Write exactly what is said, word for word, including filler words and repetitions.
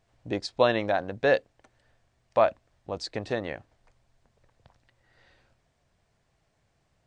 I'll be explaining that in a bit, but let's continue.